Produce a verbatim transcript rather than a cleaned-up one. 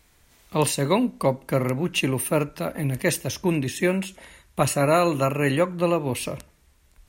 El segon cop que rebutgi l'oferta en aquestes condicions passarà al darrer lloc de la bossa.